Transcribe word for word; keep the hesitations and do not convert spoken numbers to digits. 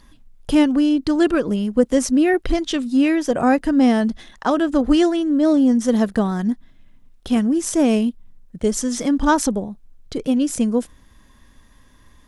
Can we deliberately, with this mere pinch of years at our command, out of the wheeling millions that have gone, can we say this is impossible to any single